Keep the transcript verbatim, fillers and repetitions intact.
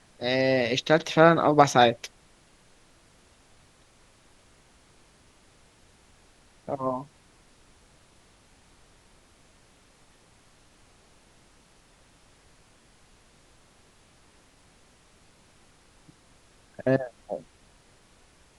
آه، اشتغلت فعلا أربع ساعات. اه. آه،